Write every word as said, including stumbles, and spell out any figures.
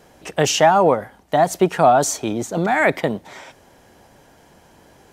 a shower. That's because he's American.